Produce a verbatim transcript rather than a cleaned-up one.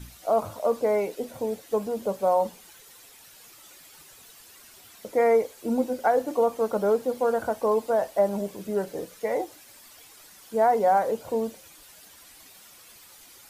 Ach, oké, is goed. Dat doe ik toch wel. Oké, okay, je moet dus uitzoeken wat voor cadeautje je voor haar gaat kopen en hoeveel duur het is, oké? Okay? Ja, ja, is goed.